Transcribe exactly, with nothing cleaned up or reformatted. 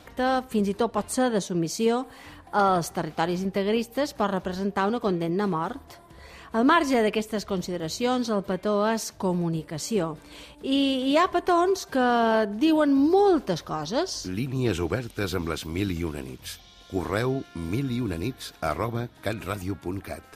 fins i tot pot ser de submissió als territoris integristes per representar una condemna a mort. Al marge d'aquestes consideracions, el petó és comunicació. I hi ha petons que diuen moltes coses. Línies obertes amb les mil i una nits. Correu mil i una nits arroba catradio punt cat.